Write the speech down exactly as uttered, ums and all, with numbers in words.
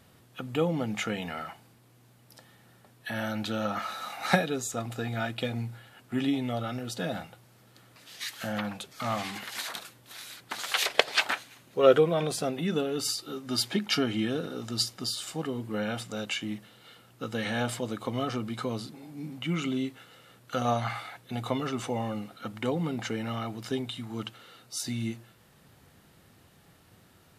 abdomen trainer, and uh, that is something I can really not understand. And um, what I don't understand either is uh, this picture here, this this photograph that she that they have for the commercial, because usually uh, in a commercial for an abdomen trainer I would think you would see